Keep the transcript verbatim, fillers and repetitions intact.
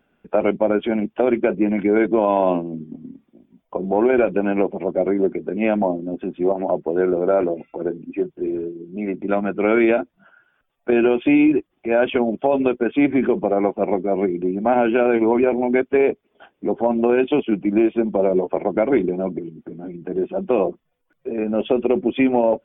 Esta reparación histórica tiene que ver con, con volver a tener los ferrocarriles que teníamos. No sé si vamos a poder lograr los cuarenta y siete mil kilómetros de vía, pero sí que haya un fondo específico para los ferrocarriles, y más allá del gobierno que esté, los fondos de esos se utilicen para los ferrocarriles, ¿no? que, que nos interesa a todos. Eh, nosotros pusimos